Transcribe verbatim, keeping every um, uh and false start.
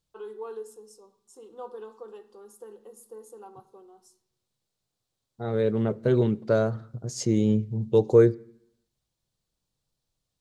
Pero igual es eso. Sí, no, pero es correcto. Este, este es el Amazonas. A ver, una pregunta así un poco